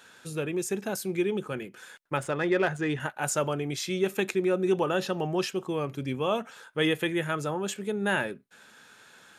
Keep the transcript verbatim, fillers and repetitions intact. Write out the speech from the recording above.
داریم یه سری تصمیم گیری میکنیم، مثلا یه لحظه عصبانی میشی یه فکری میاد میگه بلندشم با مش بکوبم تو دیوار و یه فکری همزمان بهش میگه نه